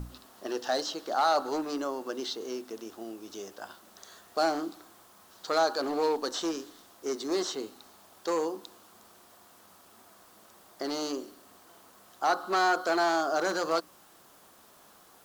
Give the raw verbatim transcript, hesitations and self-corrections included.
એને થાય છે કે આ ભૂમિનો બનીશે એક દી હું વિજેતા. પણ થોડાક અનુભવો પછી એ જુએ છે તો એને આત્મા તણા અરધ ભક્ત